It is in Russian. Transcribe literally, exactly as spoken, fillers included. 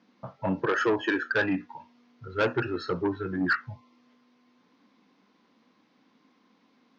Он прошел через калитку, запер за собой задвижку.